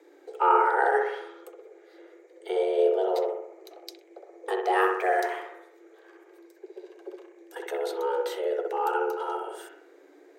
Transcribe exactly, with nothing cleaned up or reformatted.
are a little adapter that goes on to the bottom of